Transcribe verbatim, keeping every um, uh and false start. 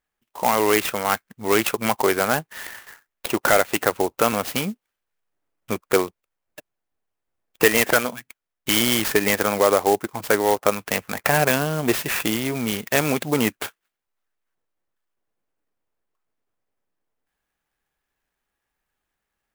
com a Rachel, Rachel alguma coisa, né? Que o cara fica voltando assim. No, pelo... Ele entra no... Isso, ele entra no guarda-roupa e consegue voltar no tempo, né? Caramba, esse filme é muito bonito.